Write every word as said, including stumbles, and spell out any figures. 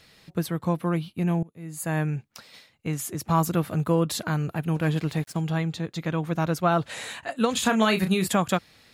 His recovery, you know, is um, is is positive and good, and I've no doubt it'll take some time to, to get over that as well. Uh, Lunchtime Live at Newstalk.